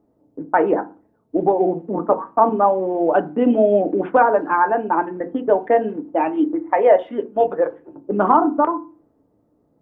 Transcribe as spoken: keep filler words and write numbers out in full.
الحقيقه، وتواصلنا وقدموا وفعلا اعلنا عن النتيجه، وكان يعني الحقيقه شيء مبهر. النهارده